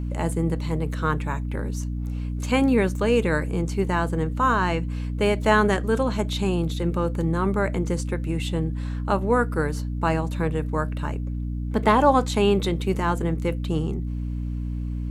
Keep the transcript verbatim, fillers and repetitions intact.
as independent contractors. Ten years later, in two thousand five, they had found that little had changed in both the number and distribution of workers by alternative work type. But that all changed in two thousand fifteen.